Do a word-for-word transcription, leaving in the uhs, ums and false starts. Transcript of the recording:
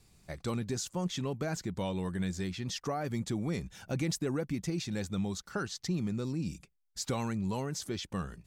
Act on a dysfunctional basketball organization striving to win against their reputation as the most cursed team in the league. Starring Lawrence Fishburne.